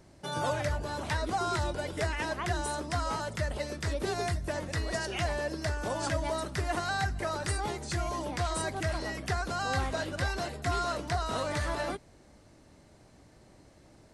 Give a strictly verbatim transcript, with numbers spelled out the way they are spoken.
ويا مرحبا بك يا عبد الله ترحيبك تدري العله ونورتها الكون مكشوفك اللي كمان بدر